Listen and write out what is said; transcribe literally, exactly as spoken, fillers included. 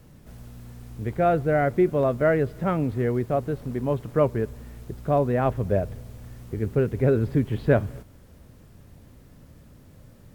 Because there are people of various tongues here, we thought this would be most appropriate. It's called the alphabet. You can put it together to suit yourself.